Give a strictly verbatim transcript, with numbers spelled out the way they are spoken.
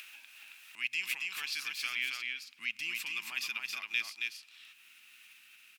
Redeemed from curses and failures. Redeemed from the mindset of darkness.